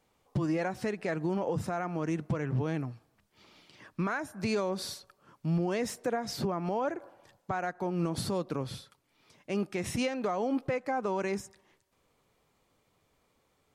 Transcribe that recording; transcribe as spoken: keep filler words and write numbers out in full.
pudiera ser que alguno osara morir por el bueno. Mas Dios muestra su amor para con nosotros, en que siendo aún pecadores,